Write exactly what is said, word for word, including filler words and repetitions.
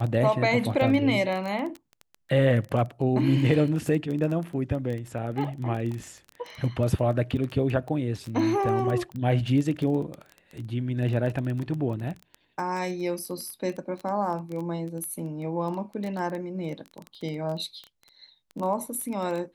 Só Nordeste, né, pra perde pra Fortaleza. Mineira, né? É, pra- o Mineiro eu não sei que eu ainda não fui também, sabe? Mas eu posso falar daquilo que eu já conheço, né? Então, mas, mas dizem que o de Minas Gerais também é muito boa, né? Ai, eu sou suspeita pra falar, viu? Mas assim, eu amo a culinária mineira, porque eu acho que, nossa senhora,